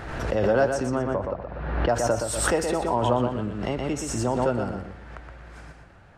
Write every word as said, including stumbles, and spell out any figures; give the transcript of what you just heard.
est relativement importante, car sa suppression engendre une imprécision tonale.